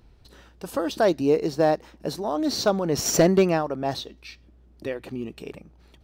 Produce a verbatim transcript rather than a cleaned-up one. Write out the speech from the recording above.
The first idea is that as long as someone is sending out a message, they're communicating.